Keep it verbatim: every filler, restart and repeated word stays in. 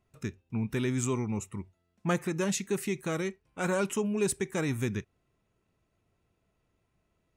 nu în televizorul nostru. Mai credeam și că fiecare are alți omuleți pe care îi vede.